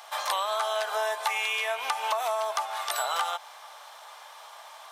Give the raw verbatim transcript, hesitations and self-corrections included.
பார்வதி அம்மா